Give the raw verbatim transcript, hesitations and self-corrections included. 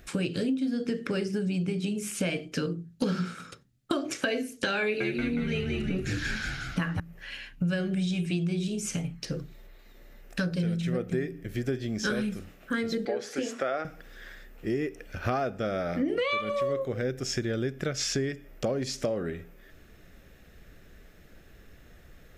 Foi antes ou depois do Vida de Inseto? O Toy Story, eu não lembro. Tá, vamos de Vida de Inseto. Alternativa D, Vida de Inseto. Ai, ai, a resposta está errada. Não! A alternativa correta seria a letra C, Toy Story.